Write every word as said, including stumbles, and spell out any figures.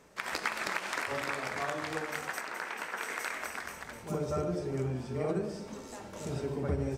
Buenas tardes, señoras y señores. Nos acompaña